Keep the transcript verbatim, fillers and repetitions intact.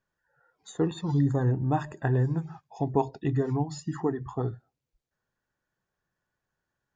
Seul son rival Mark Allen remporte également six fois l'épreuve.